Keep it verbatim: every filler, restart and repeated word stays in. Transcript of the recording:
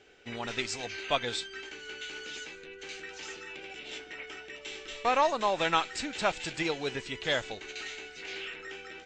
One of these little buggers. But all in all, they're not too tough to deal with if you're careful.